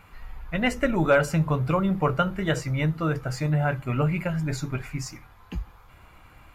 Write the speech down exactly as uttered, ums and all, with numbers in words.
En este lugar se encontró un importante yacimiento de estaciones arqueológicas de superficie.